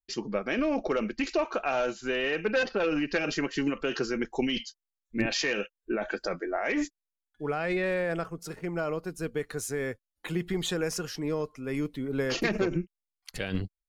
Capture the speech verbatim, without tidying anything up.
פייסבוק בעמנו, כולם בטיק טוק, אז בדרך כלל יותר אנשים מקשיבים לפרק הזה מקומית מאשר להקלטה בלייב. אולי אנחנו צריכים להעלות את זה בכזה קליפים של עשר שניות ליוטיוב, לטיק טוק. כן.